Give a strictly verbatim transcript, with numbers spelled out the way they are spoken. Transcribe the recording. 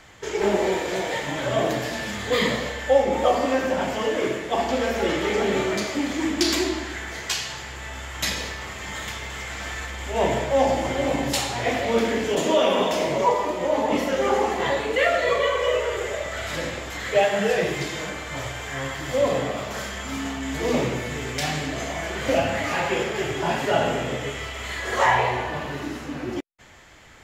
哦，要不能打手里，哦，不能水里。哦哦哦！哎，我是左左右。哦，你是左。干对。哦。